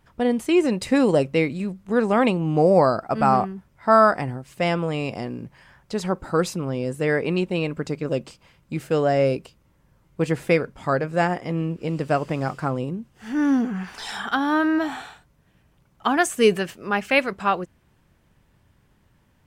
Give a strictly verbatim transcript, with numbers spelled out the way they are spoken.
But in season two, like there, you we're learning more about mm-hmm. her and her family and just her personally. Is there anything in particular like you feel like was your favorite part of that in, in developing out Colleen? Hmm. Um, honestly, the my favorite part was